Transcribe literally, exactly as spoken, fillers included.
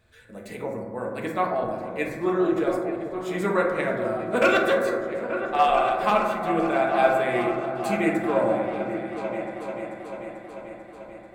and like take over the world. Like it's not all that. It's literally just she's a red panda. uh, how did she do with that as a teenage girl?